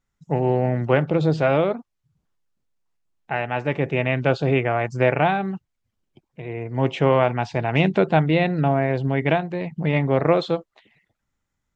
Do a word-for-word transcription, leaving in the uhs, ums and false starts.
Un buen procesador, además de que tienen doce gigabytes de RAM, eh, mucho almacenamiento también, no es muy grande, muy engorroso.